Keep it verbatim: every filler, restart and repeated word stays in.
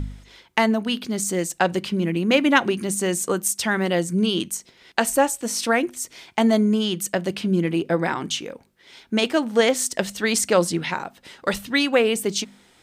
and the weaknesses of the community. Maybe not weaknesses, let's term it as needs. Assess the strengths and the needs of the community around you. Make a list of three skills you have or three ways that you